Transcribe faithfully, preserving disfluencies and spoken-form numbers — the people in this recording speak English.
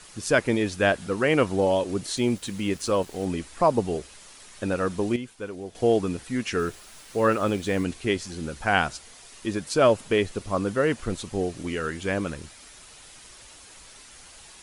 The second is that the reign of law would seem to be itself only probable, and that our belief that it will hold in the future, or in unexamined cases in the past, is itself based upon the very principle we are examining.